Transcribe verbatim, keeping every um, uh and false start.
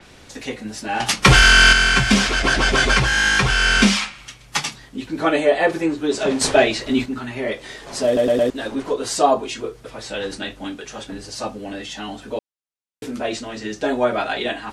the kick and the snare. You can kind of hear everything's got its own space, and you can kind of hear it. So no, we've got the sub, which if I solo there's no point, but trust me, there's a sub on one of those channels. We've got different bass noises. Don't worry about that. You don't have